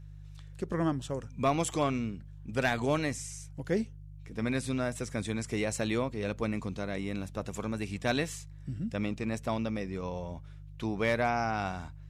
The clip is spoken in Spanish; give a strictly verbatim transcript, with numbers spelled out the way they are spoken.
¿Qué programamos ahora? Vamos con Dragones. Ok. Que también es una de estas canciones que ya salió, que ya la pueden encontrar ahí en las plataformas digitales. Uh-huh. También tiene esta onda medio tubera,